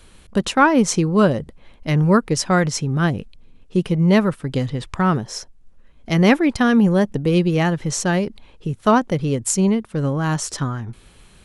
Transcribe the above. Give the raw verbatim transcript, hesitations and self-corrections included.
But try as he would, and work as hard as he might, he could never forget his promise. And every time he let the baby out of his sight, he thought that he had seen it for the last time.